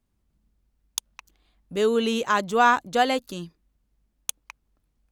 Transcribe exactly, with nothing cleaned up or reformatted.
Ɓe wuli ajwa jɔlɛkɛ.